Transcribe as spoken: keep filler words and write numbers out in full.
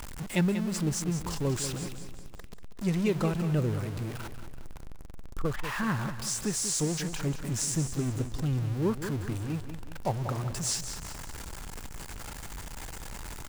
Emmett was listening closely, yet he had got another idea. Perhaps this soldier type is simply the plain worker bee, all gone to st-